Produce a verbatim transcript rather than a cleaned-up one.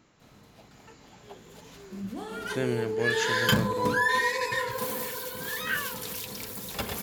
ты мне больше не подруга.